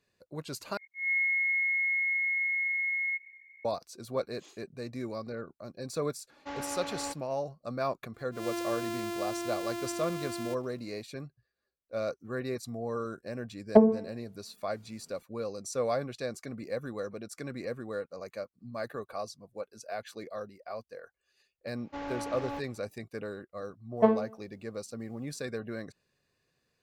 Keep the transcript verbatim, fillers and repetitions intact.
which is time watts is what it, it they do on their, and so it's it's such a small amount compared to what's already being blasted out. Like the sun gives more radiation, uh, radiates more energy than, than any of this five G stuff will. And so I understand it's going to be everywhere, but it's going to be everywhere at like a microcosm of what is actually already out there. And there's other things I think that are, are more likely to give us. I mean, when you say they're doing